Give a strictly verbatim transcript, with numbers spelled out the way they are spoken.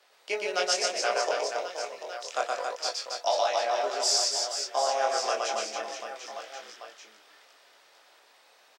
Give me a nice thing out of it. All I have is, all I have is my money.